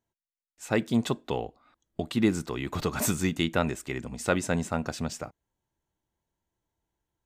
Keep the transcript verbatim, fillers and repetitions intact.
最近ちょっと起きれずということが続いていたんですけれども、久々に参加しました。